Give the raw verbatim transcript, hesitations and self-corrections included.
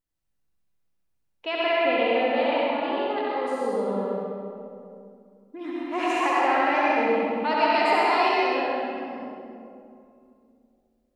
¿Qué prefiere, beber orina o sudor? Exactamente. Ok, me hace reír, pero